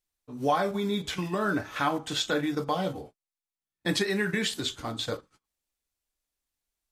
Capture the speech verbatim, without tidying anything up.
why we need to learn how to study the Bible. And to introduce this concept,